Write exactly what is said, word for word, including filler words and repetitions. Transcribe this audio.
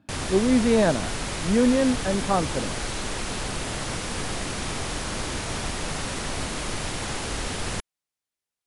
Louisiana, union and confidence.